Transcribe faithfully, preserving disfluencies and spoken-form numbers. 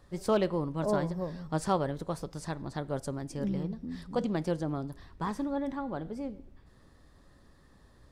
चलेको हुनुपर्छ हैन छ भनेपछि कस्तो त छाड मछाड गर्छ मान्छेहरूले हैन कति मान्छेहरू जम्मा हुन्छ भाषण गर्ने ठाउँ भनेपछि